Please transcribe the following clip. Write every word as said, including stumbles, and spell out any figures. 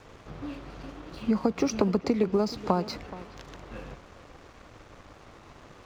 я хочу чтобы ты легла спать